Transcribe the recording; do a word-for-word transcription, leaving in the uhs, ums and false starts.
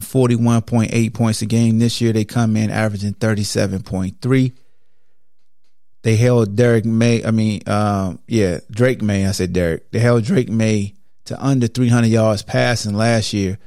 forty-one point eight points a game. This year they come in averaging thirty-seven point three. They held Derek May, I mean, um, yeah, Drake May, I said Derek. They held Drake May to under three hundred yards passing last year.